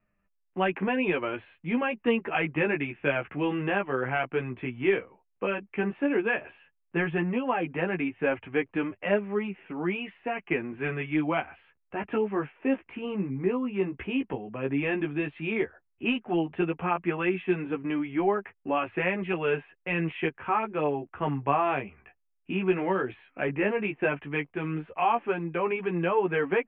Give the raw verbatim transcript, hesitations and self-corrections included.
Like many of us, you might think identity theft will never happen to you. But consider this. There's a new identity theft victim every three seconds in the U S That's over fifteen million people by the end of this year, equal to the populations of New York, Los Angeles, and Chicago combined. Even worse, identity theft victims often don't even know they're victims.